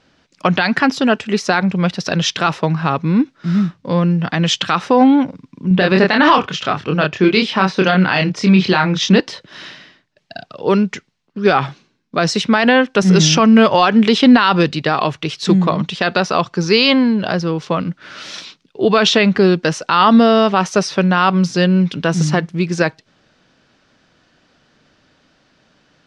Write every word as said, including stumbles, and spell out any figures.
Und dann kannst du natürlich sagen, du möchtest eine Straffung haben. Mhm. Und eine Straffung, da wird ja deine Haut gestrafft. Und natürlich hast du dann einen ziemlich langen Schnitt. Und ja, weiß ich meine, das mhm. ist schon eine ordentliche Narbe, die da auf dich zukommt. Mhm. Ich habe das auch gesehen, also von Oberschenkel bis Arme, was das für Narben sind. Und das mhm. ist halt, wie gesagt,